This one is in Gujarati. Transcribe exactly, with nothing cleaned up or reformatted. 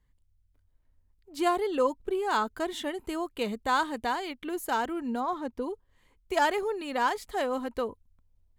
જ્યારે લોકપ્રિય આકર્ષણ તેઓ કહેતા હતા એટલું સારું નહોતું ત્યારે હું નિરાશ થયો હતો.